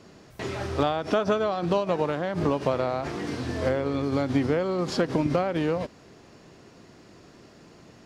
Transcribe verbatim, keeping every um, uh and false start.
La tasa de abandono, por ejemplo, para el nivel secundario